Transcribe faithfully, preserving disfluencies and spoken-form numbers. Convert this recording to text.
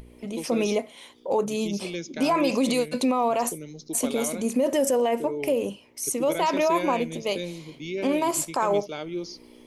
de família Entonces, ou de, difíciles de cada vez amigos de que última hora. exponemos tu Assim que você palabra, diz, meu Deus, eu levo o pero quê? que Se tu você gracia abrir o sea armário e en tiver este um día edifica mis Nescau labios